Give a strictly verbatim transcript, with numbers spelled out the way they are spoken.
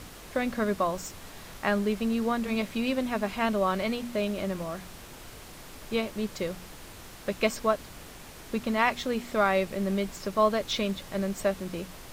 throwing curveballs, and leaving you wondering if you even have a handle on anything anymore. Yeah, me too. But guess what? We can actually thrive in the midst of all that change and uncertainty.